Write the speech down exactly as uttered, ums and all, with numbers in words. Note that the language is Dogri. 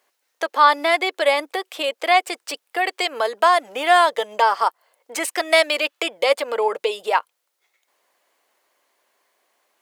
तफानै दे परैंत्त खेतरै च चिक्कड़ ते मलबा निरा गंदा हा, जिस कन्नै मेरे ढिड्डै च मरोड़ पेई गेआ।